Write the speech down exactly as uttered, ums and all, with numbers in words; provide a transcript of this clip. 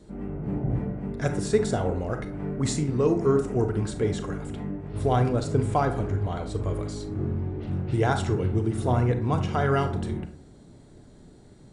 At the six-hour mark, we see low Earth orbiting spacecraft, flying less than five hundred miles above us. The asteroid will be flying at much higher altitude.